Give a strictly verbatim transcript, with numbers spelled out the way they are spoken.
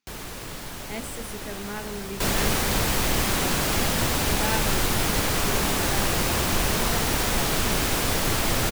Esse si fermarono lì dinanzi